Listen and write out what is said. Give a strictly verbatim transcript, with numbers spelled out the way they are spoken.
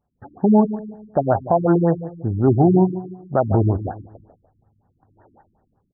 فوت در حال ظهور و بروز است.